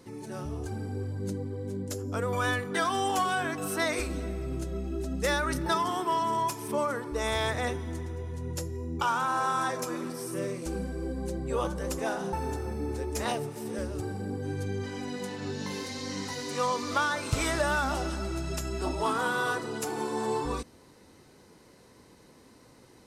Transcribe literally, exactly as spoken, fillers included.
No, and when the world say there is no more for them, I will say you're the God that never fails. You're my healer, the one who